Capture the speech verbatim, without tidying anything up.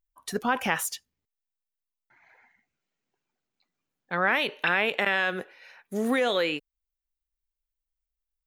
to the podcast. All right. I am really